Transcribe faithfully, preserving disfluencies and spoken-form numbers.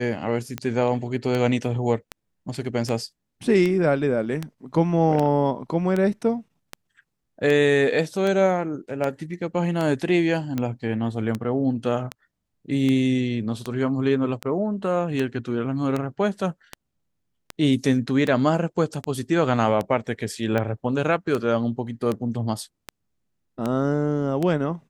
eh, a ver si te daba un poquito de ganitas de jugar. No sé qué pensás. Sí, dale, dale. Bueno. ¿Cómo, cómo era esto? Eh, esto era l- la típica página de trivia en la que nos salían preguntas y nosotros íbamos leyendo las preguntas y el que tuviera las mejores respuestas y ten- tuviera más respuestas positivas ganaba. Aparte que si las respondes rápido te dan un poquito de puntos más. Ah, bueno.